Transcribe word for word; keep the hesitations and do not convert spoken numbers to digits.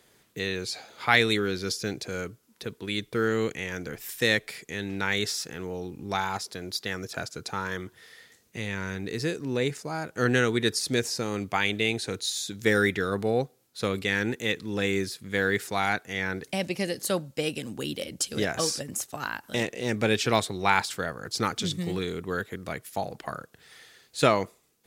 is highly resistant to, to bleed through, and they're thick and nice and will last and stand the test of time. And is it lay flat? Or no, no, we did Smithsonian binding, so it's very durable. So again, it lays very flat, and and because it's so big and weighted too, yes. It opens flat. Like. And, and but it should also last forever. It's not just mm-hmm. glued where it could like fall apart. So